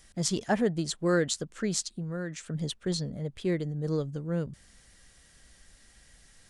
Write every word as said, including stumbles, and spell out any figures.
As he uttered these words, the priest emerged from his prison and appeared in the middle of the room.